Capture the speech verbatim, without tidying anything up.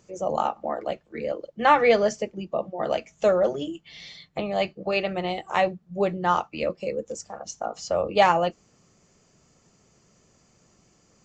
things a lot more like real, not realistically, but more like thoroughly. And you're like, wait a minute, I would not be okay with this kind of stuff. So yeah, like